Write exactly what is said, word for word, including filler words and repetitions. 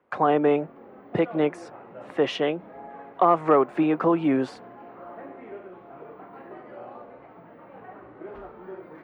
climbing, picnics, fishing, off-road vehicle use.